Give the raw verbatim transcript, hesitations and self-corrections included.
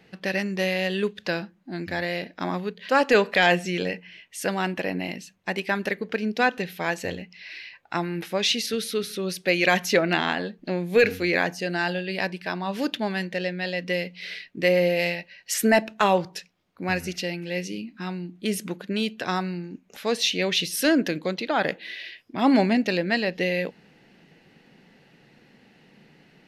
Un teren de luptă în care am avut toate ocaziile să mă antrenez. Adică am trecut prin toate fazele. Am fost și sus, sus, sus pe irațional, în vârful iraționalului, adică am avut momentele mele de, de snap out, cum ar zice englezii. Am izbucnit, am fost și eu și sunt în continuare. Am momentele mele de